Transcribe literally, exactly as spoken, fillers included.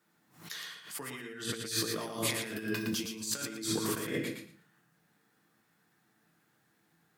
For years, basically all candidate gene studies were fake.